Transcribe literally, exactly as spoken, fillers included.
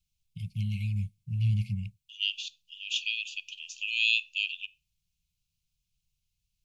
يكون اللعيبة الليلة كده.